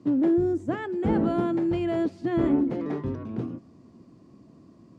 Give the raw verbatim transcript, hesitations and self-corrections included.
lose, I never need a shine.